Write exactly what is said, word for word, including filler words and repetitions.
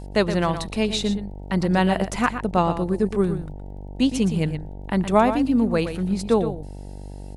There was an altercation, and Amela attacked the barber with a broom, beating him and driving him away from his door.